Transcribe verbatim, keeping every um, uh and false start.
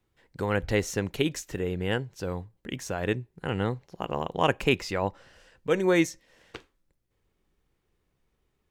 Going to taste some cakes today, man. So pretty excited. I don't know. It's a lot, a lot, a lot of cakes, y'all. But anyways,